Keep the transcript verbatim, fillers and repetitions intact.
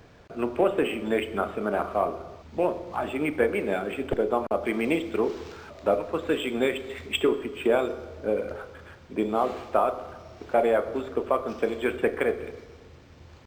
Nu poți să jignești în asemenea hal. Bun, a jignit pe mine, a jignit pe doamna prim-ministru, dar nu poți să jignești niște oficiali uh, din alt stat care îi acuz că fac înțelegeri secrete.